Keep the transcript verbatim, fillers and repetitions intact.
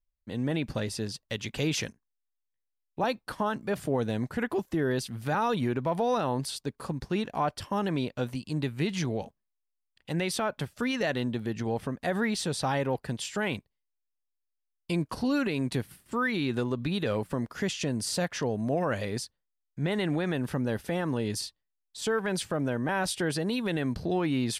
in many places, education. Like Kant before them, critical theorists valued above all else the complete autonomy of the individual, and they sought to free that individual from every societal constraint, including to free the libido from Christian sexual mores, men and women from their families, servants from their masters, and even employees